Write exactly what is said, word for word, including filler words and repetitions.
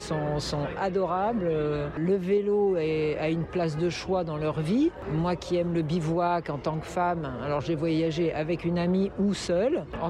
Sont, sont adorables. Le vélo est, a une place de choix dans leur vie. Moi qui aime le bivouac en tant que femme, alors j'ai voyagé avec une amie ou seule. En